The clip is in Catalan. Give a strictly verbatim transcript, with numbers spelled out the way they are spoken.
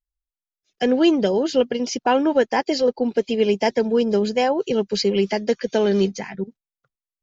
En Windows, la principal novetat és la compatibilitat amb Windows deu i la possibilitat de catalanitzar-ho.